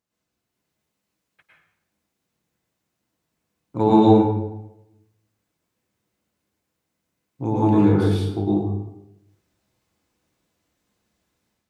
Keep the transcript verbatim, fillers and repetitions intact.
قول. قول يا باشا قول.